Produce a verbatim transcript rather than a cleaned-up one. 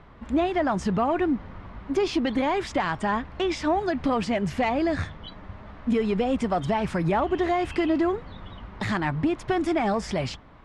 Nederlandse bodem. Dus je bedrijfsdata is honderd procent veilig. Wil je weten wat wij voor jouw bedrijf kunnen doen? Ga naar bit punt n l slash